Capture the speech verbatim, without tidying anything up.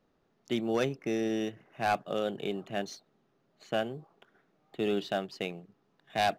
Tí muối cứ have an intention to do something. Have